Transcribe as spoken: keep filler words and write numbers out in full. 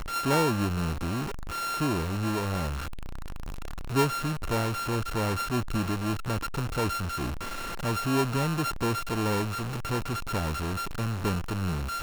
slow you may be, sure you are. This he twice or thrice repeated with much complacency, as he again dispersed the legs of the Turkish trousers and bent the knees.